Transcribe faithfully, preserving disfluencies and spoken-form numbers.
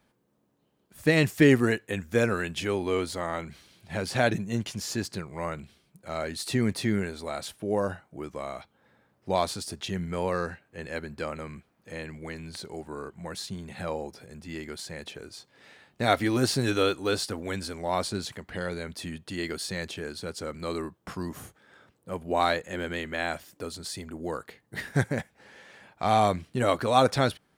Fan favorite and veteran Joe Lauzon has had an inconsistent run. Uh, he's two and two in his last four, with uh, losses to Jim Miller and Evan Dunham, and wins over Marcin Held and Diego Sanchez. Now, if you listen to the list of wins and losses and compare them to Diego Sanchez, that's another proof of why M M A math doesn't seem to work. um, you know, a lot of times